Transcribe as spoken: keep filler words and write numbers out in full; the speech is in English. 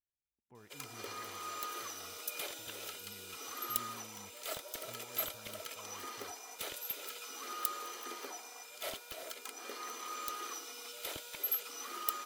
were easier to read the news, more in terms of just